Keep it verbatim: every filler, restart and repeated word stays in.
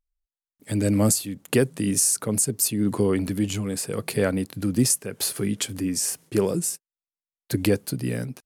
And then once you get these concepts, you go individually and say, okay, I need to do these steps for each of these pillars to get to the end.